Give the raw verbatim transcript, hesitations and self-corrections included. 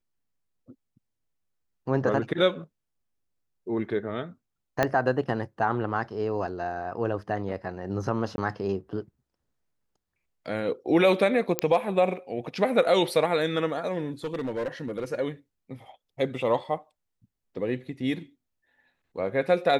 وانت بعد تالتة كده قول كده كمان. تالتة اعدادي كانت عاملة معاك ايه؟ ولا اولى وتانية كان النظام ماشي معاك ايه؟ بل- آه، اولى وتانية كنت بحضر وما كنتش بحضر قوي بصراحه، لان انا انا من صغري ما بروحش المدرسه قوي ما بحبش اروحها، كنت بغيب كتير. وبعد كده تالتة